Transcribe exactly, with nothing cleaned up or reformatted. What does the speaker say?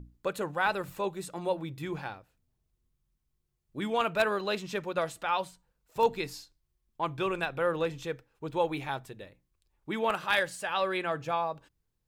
but to rather focus on what we do have. We want a better relationship with our spouse. Focus on building that better relationship with what we have today. We want a higher salary in our job.